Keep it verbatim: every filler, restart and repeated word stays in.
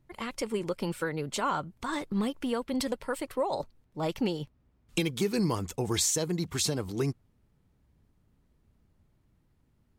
actively looking for a new job, but might be open to the perfect role, like me. In a given month, over seventy percent of LinkedIn